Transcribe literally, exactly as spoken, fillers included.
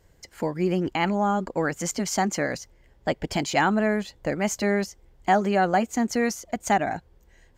for reading analog or resistive sensors like potentiometers, thermistors, L D R light sensors, et cetera.